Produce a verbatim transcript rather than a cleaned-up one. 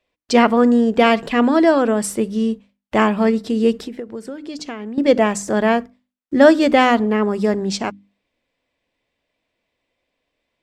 جوانی در کمال آراستگی در حالی که یک کیف بزرگ چرمی به دست دارد لای در نمایان می شود.